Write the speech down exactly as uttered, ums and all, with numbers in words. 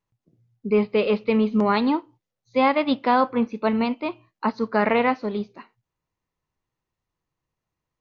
Desde este mismo año, se ha dedicado principalmente a su carrera solista.